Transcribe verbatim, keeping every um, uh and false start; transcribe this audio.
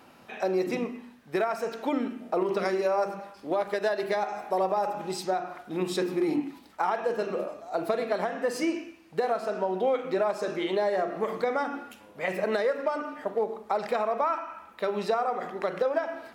أن يتم دراسة كل المتغيرات وكذلك طلبات بالنسبة للمستثمرين. أعدت الفريق الهندسي درس الموضوع دراسة بعناية محكمة بحيث أنه يضمن حقوق الكهرباء كوزارة وحقوق الدولة